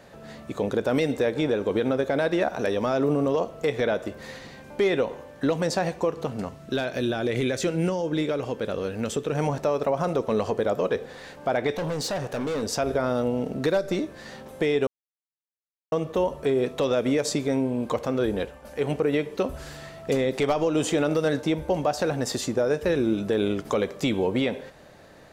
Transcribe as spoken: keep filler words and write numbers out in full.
Y concretamente aquí del Gobierno de Canarias, la llamada al uno uno dos es gratis. Pero los mensajes cortos no. La, la legislación no obliga a los operadores. Nosotros hemos estado trabajando con los operadores para que estos mensajes también salgan gratis, pero pronto eh, todavía siguen costando dinero. Es un proyecto eh, que va evolucionando en el tiempo en base a las necesidades del, del colectivo. Bien.